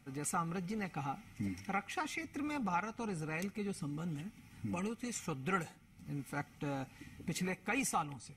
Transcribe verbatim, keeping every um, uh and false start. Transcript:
जैसा अमृत जी ने कहा, रक्षा क्षेत्र में भारत और इजराइल के जो संबंध हैं बहुत ही सुदृढ़ है। इनफैक्ट पिछले कई सालों से